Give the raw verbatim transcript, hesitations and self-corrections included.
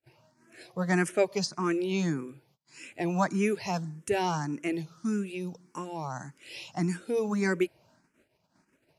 We're going to focus on you and what you have done and who you are and who we are becoming.